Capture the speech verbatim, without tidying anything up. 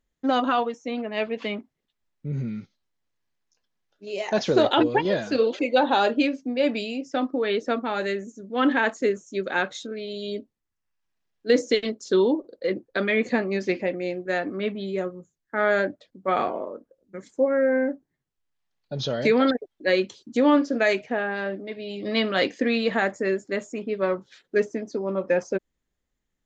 love how we sing and everything. Mm-hmm. Yeah, that's really so cool. I'm trying yeah. to figure out if maybe some way, somehow there's one artist you've actually listened to in American music, I mean, that maybe I've heard about before. I'm sorry. Do you want to like do you want to like uh maybe name like three artists? Let's see if I've listened to one of their songs.